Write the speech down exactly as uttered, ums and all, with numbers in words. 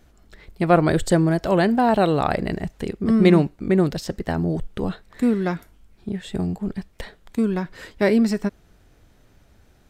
Ja varmaan just semmoinen, että olen vääränlainen, että mm. minun, minun tässä pitää muuttua. Kyllä. Jos jonkun, että... Kyllä. Ja ihmiset